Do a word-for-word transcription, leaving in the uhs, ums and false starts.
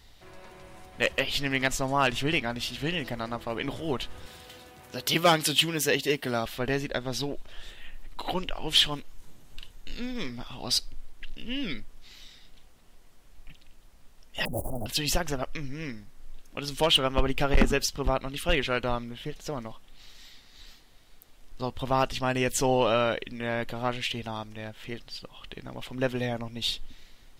Ne, ich nehme den ganz normal. Ich will den gar nicht. Ich will den in keiner anderen Farbe. In Rot. Den Wagen zu tunen ist ja echt ekelhaft, weil der sieht einfach so grundauf schon mm, aus. Mm. Ja, dazu ich sagen soll, mm, mm. Und das ist ein Vorschlag, haben wir aber die Karre selbst privat noch nicht freigeschaltet haben. Das fehlt jetzt immer noch. So, privat, ich meine jetzt so äh, in der Garage stehen haben, der fehlt uns noch. Den haben wir vom Level her noch nicht.